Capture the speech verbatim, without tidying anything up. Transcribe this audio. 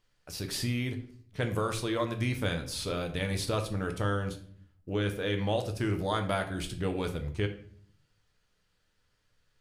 succeed. Conversely, on the defense, uh, Danny Stutzman returns with a multitude of linebackers to go with him. Kip?